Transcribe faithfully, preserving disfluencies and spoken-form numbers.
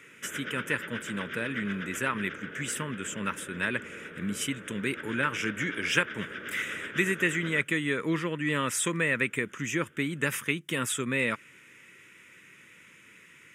intercontinentale, l'une des armes les plus puissantes de son arsenal, un missile tombé au large du Japon. Les États-Unis accueillent aujourd'hui un sommet avec plusieurs pays d'Afrique, un sommet